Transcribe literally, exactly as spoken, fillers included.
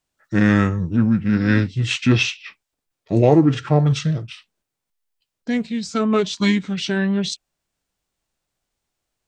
And you, it's just a lot of it's common sense. Thank you so much, Lee, for sharing your